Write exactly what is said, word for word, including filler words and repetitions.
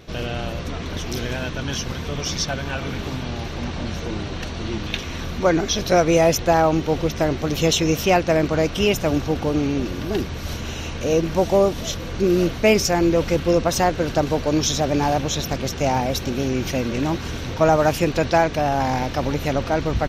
Para a subdelegada tamén, sobre todo, se saben algo de como, como comezou o lume. Bueno, eso todavía está un pouco, está en Policía Judicial tamén por aquí, está un pouco, bueno, eh, un pouco pensan do que pudo pasar, pero tampouco non se sabe nada pues, hasta que estea extinguido o incendio, non? Colaboración total ca, ca Policía Local por parte